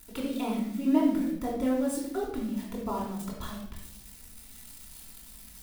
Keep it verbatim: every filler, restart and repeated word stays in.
Raggedy Ann remembered that there was an opening at the bottom of the pipe.